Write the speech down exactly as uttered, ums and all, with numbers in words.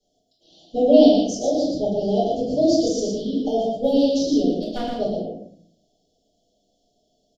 Moran is also popular in the coastal city of Guayaquil in Ecuador.